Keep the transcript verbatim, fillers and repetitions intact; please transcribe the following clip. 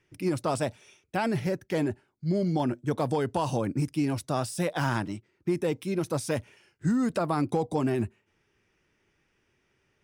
Kiinnostaa se tämän hetken mummon, joka voi pahoin, niitä kiinnostaa se ääni. Niitä ei kiinnosta se hyytävän kokonen